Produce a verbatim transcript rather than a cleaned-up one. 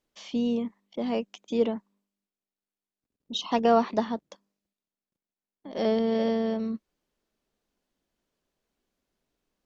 في في حاجات كتيرة، مش حاجة واحدة حتى. أم...